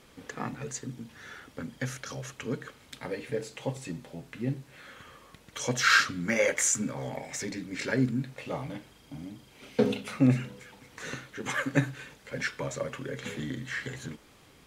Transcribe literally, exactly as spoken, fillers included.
Tarnhals hinten beim F drauf drücke. Aber ich werde es trotzdem probieren. Trotz Schmerzen. Oh, seht ihr mich leiden? Klar, ne? Mhm. Kein Spaß, aber tut eigentlich viel Scheiße.